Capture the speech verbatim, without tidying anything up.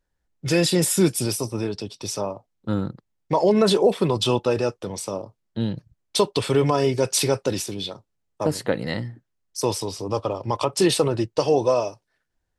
全身スーツで外出るときってさ、うん、まあ、同じオフの状態であってもさ、うん。ちょっと振る舞いが違ったりするじゃん。多確分。かにね。そうそうそう。だから、まあ、かっちりしたので行った方が、